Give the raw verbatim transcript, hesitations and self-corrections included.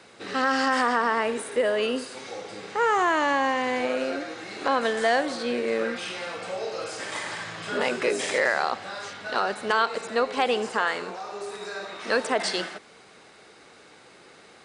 Hi, silly. Hi. Mama loves you. My good girl. No, it's not. It's no petting time. No touchy.